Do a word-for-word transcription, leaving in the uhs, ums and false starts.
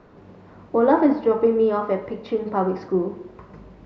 Olaf is dropping me off at Pei Chun Public School